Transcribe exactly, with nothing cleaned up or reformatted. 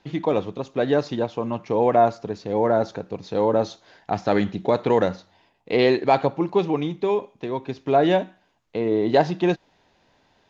México, las otras playas sí ya son ocho horas, trece horas, catorce horas, hasta veinticuatro horas. El Acapulco es bonito, te digo que es playa. Eh, ya si quieres